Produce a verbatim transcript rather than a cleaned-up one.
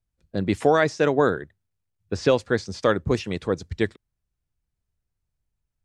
And before I said a word, the salesperson started pushing me towards a particular